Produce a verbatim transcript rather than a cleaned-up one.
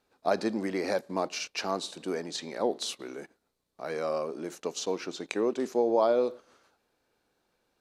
I didn't really have much chance to do anything else, really. I uh, lived off Social Security for a while.